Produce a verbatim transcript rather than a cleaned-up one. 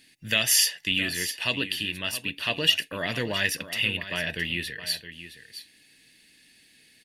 Thus, the user's public key must be published or otherwise obtained by other users.